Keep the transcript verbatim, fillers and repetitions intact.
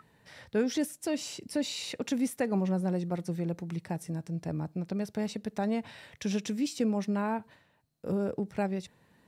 To już jest coś, coś oczywistego. Można znaleźć bardzo wiele publikacji na ten temat. Natomiast pojawia się pytanie, czy rzeczywiście można y, uprawiać